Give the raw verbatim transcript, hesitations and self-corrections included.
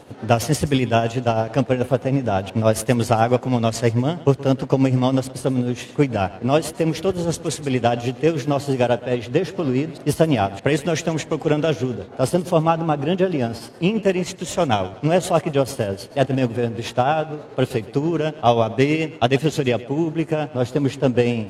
da sensibilidade da campanha da fraternidade. Nós temos a água como nossa irmã, portanto, como irmão, nós precisamos nos cuidar. Nós temos todas as possibilidades de ter os nossos igarapés despoluídos e saneados. Para isso, nós estamos procurando ajuda. Está sendo formada uma grande aliança interinstitucional. Não é só a arquidiocese, é também o governo do Estado, a prefeitura, a O A B, a Defensoria Pública. Nós temos também